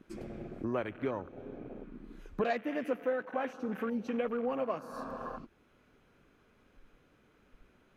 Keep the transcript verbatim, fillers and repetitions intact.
let it go. But I think it's a fair question for each and every one of us.